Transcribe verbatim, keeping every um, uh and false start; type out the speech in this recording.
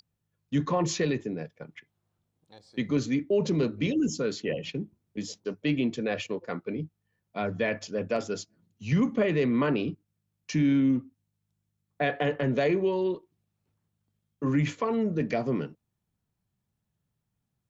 You can't sell it in that country. I see. Because the Automobile Association is a big international company uh, that, that does this. You pay them money to, and, and they will refund the government